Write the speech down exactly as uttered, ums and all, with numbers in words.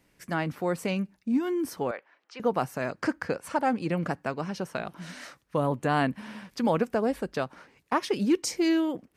ninety-four saying 윤솔 찍어봤어요. 크크 사람 이름 같다고 하셨어요. Well done. 좀 어렵다고 했었죠. Actually, you two